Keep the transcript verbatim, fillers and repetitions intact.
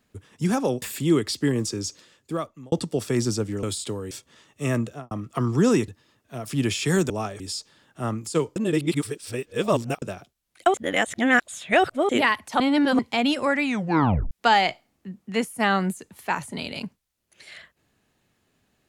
You have a few experiences throughout multiple phases of your story, and um, I'm really uh, for you to share the lives. Um, so that. Yeah, tell them in any order you want, but this sounds fascinating.